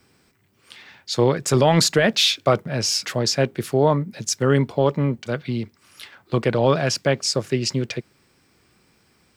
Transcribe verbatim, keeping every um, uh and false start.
So it's a long stretch, but as Troy said before, it's very important that we look at all aspects of these new technologies.